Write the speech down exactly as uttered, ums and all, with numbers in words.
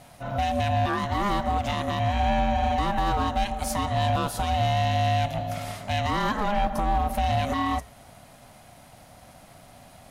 عذاب جهنم وبئس المصير إذا ألقوا فيها